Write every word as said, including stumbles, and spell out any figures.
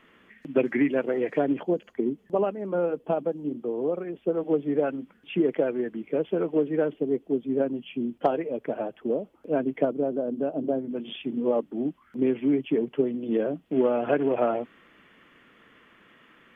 بەرگری لە ڕێیەکانی خۆت بکەیت. بەڵام ئێمە پابەندین بەوە سەرۆک وەزیران چی ئەکابێ بیکە، سەرۆک وەزیران سەرۆک وەزیرانێکی تاریعەکە هاتووە، ینی کابرا لە ئەندامی مەجلیسی نواب بوو، مێژوویەکی ئەوتۆی نییە و هەروەها